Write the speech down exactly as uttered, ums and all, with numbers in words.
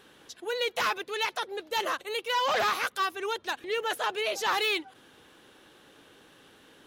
واللي تعبت واللي اعطت من بدلها اللي كلاولها حقها في الوتلة اليوم صابرين شهرين.